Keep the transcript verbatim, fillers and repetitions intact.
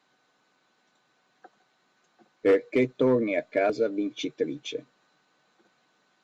Perché torni a casa vincitrice.